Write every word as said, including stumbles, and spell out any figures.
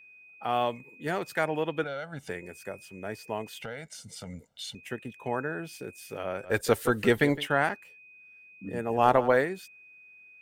Um, you know, it's got a little bit of everything. It's got some nice long straights and some some tricky corners. It's uh, it's a forgiving track in a lot of ways.